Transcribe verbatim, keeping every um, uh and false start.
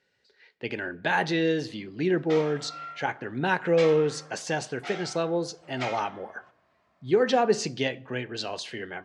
They can earn badges, view leaderboards, track their macros, assess their fitness levels, and a lot more. Your job is to get great results for your members.